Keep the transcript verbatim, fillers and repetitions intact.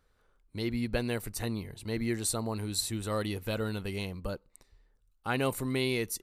Maybe you've been there for ten years. Maybe you're just someone who's who's already a veteran of the game. But I know for me, it's